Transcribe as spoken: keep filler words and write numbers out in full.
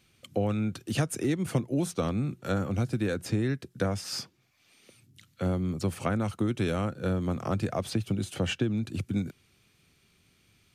Und ich hatte es eben von Ostern äh, und hatte dir erzählt, dass ähm, so frei nach Goethe, ja, äh, man ahnt die Absicht und ist verstimmt. Ich bin